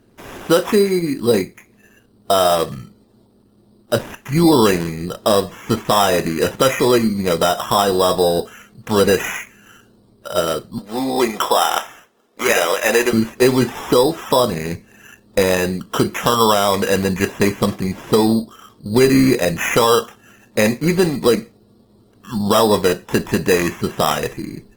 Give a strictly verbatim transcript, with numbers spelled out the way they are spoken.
such a, like, um, a skewering of society, especially, you know, that high-level British, uh, ruling class. You yeah. know, and it was, it was so funny, and could turn around and then just say something so witty and sharp, and even, like, relevant to today's society.